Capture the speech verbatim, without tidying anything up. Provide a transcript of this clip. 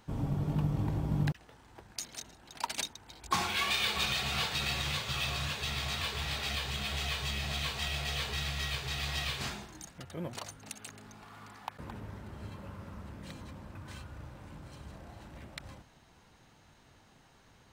Itu no.